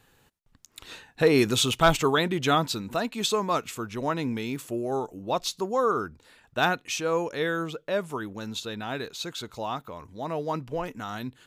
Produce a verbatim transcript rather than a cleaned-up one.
Hey, this is Pastor Randy Johnson. Thank you so much for joining me for What's the Word? That show airs every Wednesday night at six o'clock on one oh one point nine